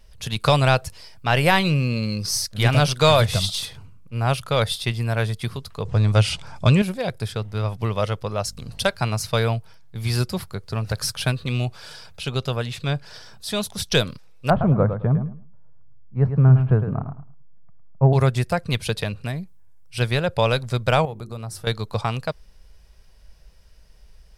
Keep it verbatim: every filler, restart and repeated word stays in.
czyli Konrad Mariański, a nasz gość, witam. nasz gość siedzi na razie cichutko, ponieważ on już wie, jak to się odbywa w Bulwarze Podlaskim. Czeka na swoją wizytówkę, którą tak skrzętnie mu przygotowaliśmy, w związku z czym naszym gościem jest mężczyzna o urodzie tak nieprzeciętnej, że wiele Polek wybrałoby go na swojego kochanka.